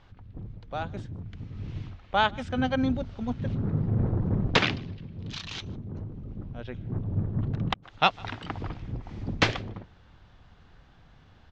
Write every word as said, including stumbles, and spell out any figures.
Pakis pakis ka na kanibot kumutit. Asik. Hap.